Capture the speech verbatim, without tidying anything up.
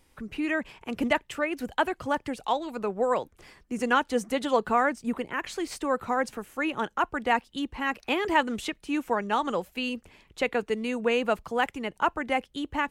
computer and conduct trades with other collectors all over the world. These are not just digital cards. You can actually store cards for free on Upper Deck e-Pack and have them shipped to you for a nominal fee. Check out the new wave of collecting at upper deck e pack